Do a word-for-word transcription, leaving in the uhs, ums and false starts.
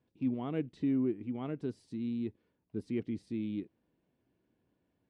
He wanted to he wanted to see the C F T C